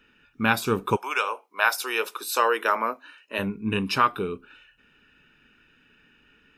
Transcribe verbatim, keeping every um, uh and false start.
Master of Kobudo, Mastery of Kusarigama, and Nunchaku.